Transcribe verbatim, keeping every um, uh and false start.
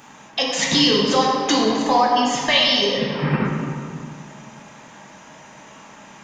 Excuse of two for his failure.